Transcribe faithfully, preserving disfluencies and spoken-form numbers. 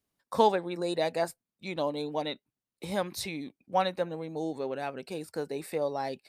COVID related. I guess, you know, they wanted him to wanted them to remove or whatever the case, 'cause they feel like